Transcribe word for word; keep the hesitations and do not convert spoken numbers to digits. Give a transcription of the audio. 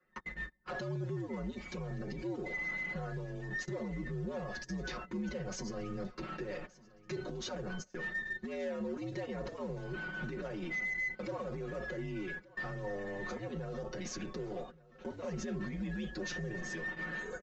頭の部分はニットなんだけど、あのつばの部分は普通のキャップみたいな素材になっとって結構おしゃれなんですよ。で、あの俺みたいに頭のでかい頭がでかかったり、あの髪の毛長かったりするとこの中に全部グイグイグイって押し込めるんですよ。